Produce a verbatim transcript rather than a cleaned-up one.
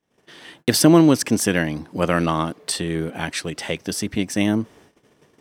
If someone was considering whether or not to actually take the C P exam,